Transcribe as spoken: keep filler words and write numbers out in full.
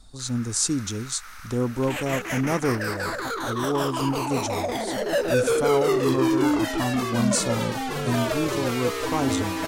and the sieges, there broke out another war, a war of individuals, with foul murder upon the one side and brutal reprisal